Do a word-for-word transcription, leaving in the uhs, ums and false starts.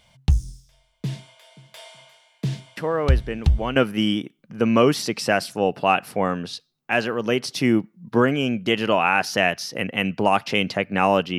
Turo has been one of the the most successful platforms as it relates to bringing digital assets and, and blockchain technology